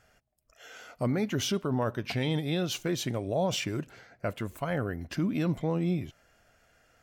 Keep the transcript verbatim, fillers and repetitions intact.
A major supermarket chain is facing a lawsuit after firing two employees.